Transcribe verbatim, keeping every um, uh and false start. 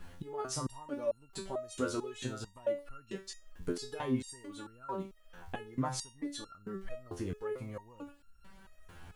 You might some time ago have looked upon this resolution as a vague project, but today you see it was a reality, and you must submit to it under a penalty of breaking your word.